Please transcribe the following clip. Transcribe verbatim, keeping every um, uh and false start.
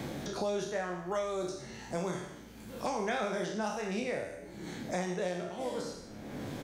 Closed down roads, and we're, oh no, there's nothing here. And then all of a sudden,